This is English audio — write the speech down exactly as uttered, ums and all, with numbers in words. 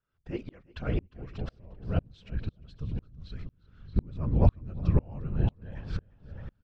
Take your time, Portal, remonstrated Mister Lindsay, who was unlocking the drawer in his desk.